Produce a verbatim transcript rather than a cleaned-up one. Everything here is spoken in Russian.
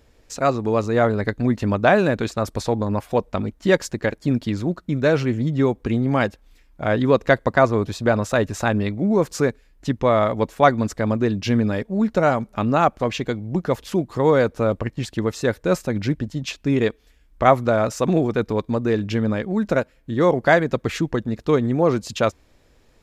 сразу была заявлена как мультимодальная, то есть она способна на вход там и текст, и картинки, и звук, и даже видео принимать. И вот как показывают у себя на сайте сами гугловцы, типа вот флагманская модель Gemini Ultra, она вообще как бык овцу кроет практически во всех тестах джи пи ти четыре. Правда, саму вот эту вот модель Gemini Ultra, ее руками-то пощупать никто не может сейчас.